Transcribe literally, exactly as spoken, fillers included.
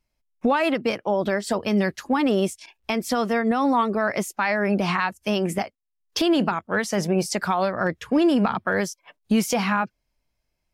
quite a bit older, so in their twenties. And so they're no longer aspiring to have things that teeny boppers, as we used to call it, or tweeny boppers used to have.